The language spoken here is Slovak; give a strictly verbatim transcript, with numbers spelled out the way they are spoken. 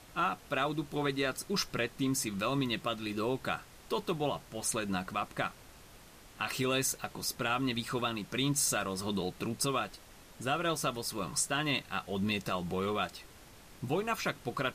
A pravdu povediac, už predtým si veľmi nepadli do oka. Toto bola posledná kvapka. Achilles, ako správne vychovaný princ, sa rozhodol trucovať. Zavrel sa vo svojom stane a odmietal bojovať. Vojna však pokračovala